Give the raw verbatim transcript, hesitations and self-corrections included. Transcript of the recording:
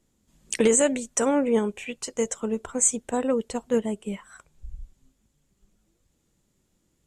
Les habitants lui imputent d'être le principal auteur de la guerre.